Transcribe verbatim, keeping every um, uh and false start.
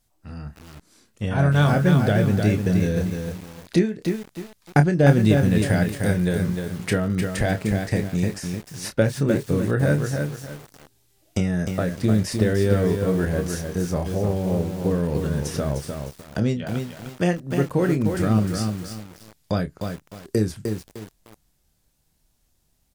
Mm. Yeah, I don't know. I've been no, diving deep into, into dude, dude, dude. I've been diving deep into track into drum tracking techniques, especially overheads. And, and like doing like stereo, stereo overheads, overheads is a whole world in itself. I mean, yeah. I mean, man, man recording, recording drums, drums like like is is